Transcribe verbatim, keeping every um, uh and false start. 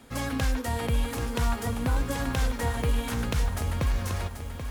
Мандарин, много-много мандарин.